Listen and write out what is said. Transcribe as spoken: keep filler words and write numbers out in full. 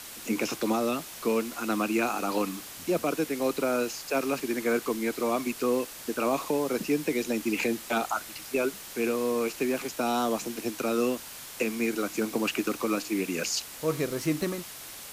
en Casa Tomada con Ana María Aragón. Y aparte tengo otras charlas que tienen que ver con mi otro ámbito de trabajo reciente, que es la inteligencia artificial, pero este viaje está bastante centrado en mi relación como escritor con las librerías. Jorge, recientemente